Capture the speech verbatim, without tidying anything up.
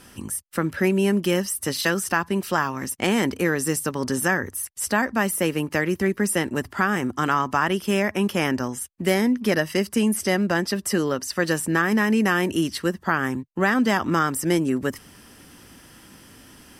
From premium gifts to show-stopping flowers and irresistible desserts, start by saving thirty-three percent with Prime on all body care and candles. Then get a fifteen-stem bunch of tulips for just nine ninety-nine each with Prime. Round out Mom's menu with